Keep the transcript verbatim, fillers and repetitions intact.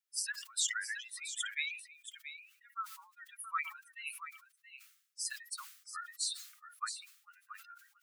Simplest strategy seems to be, seems to be never bother to fight with things, set its own words, fighting one another.